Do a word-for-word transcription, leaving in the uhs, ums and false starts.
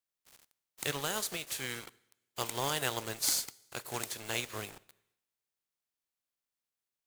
It allows me to align elements according to neighboring